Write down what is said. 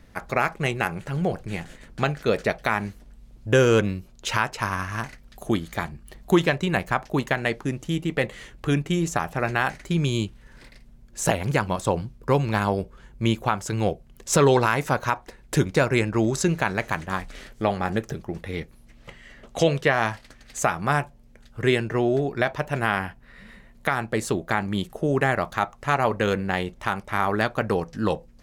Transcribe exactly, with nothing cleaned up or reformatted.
อักรักในหนังทั้งหมดเนี่ยมันเกิดจากการเดินช้าๆคุยกันคุยกันที่ไหนครับคุยกันในพื้นที่ที่เป็นพื้นที่สาธารณะที่มีแสงอย่างเหมาะสมร่มเงามีความสงบ slow life ครับถึงจะเรียนรู้ซึ่งกันและกันได้ลองมานึกถึงกรุงเทพคงจะสามารถเรียนรู้และพัฒนาการไปสู่การมีคู่ได้หรอครับถ้าเราเดินในทางเท้าแล้วกระโดดหลบ